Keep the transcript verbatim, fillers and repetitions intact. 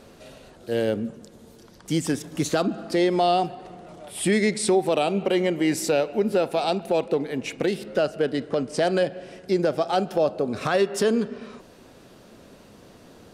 dieses Gesamtthema zügig so voranbringen, wie es unserer Verantwortung entspricht, dass wir die Konzerne in der Verantwortung halten